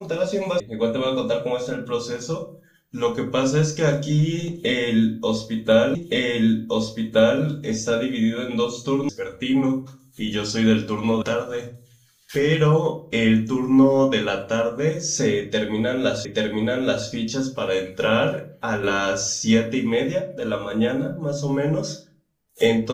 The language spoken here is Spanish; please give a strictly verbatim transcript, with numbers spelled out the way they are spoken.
Igual te voy a contar cómo es el proceso. Lo que pasa es que aquí el hospital, el hospital está dividido en dos turnos, vespertino, y yo soy del turno de tarde. Pero el turno de la tarde se terminan las, se terminan las fichas para entrar a las siete y media de la mañana, más o menos. Entonces,